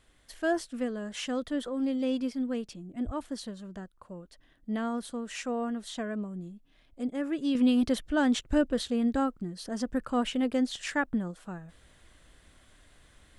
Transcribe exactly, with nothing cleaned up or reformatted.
The first villa shelters only ladies-in-waiting and officers of that court, now so shorn of ceremony, and every evening it is plunged purposely in darkness as a precaution against shrapnel fire.